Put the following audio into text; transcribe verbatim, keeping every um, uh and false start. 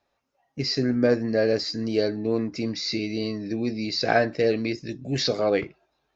Iselmaden ara sen-yernun timsirin d wid yesɛan tarmit deg usɣri.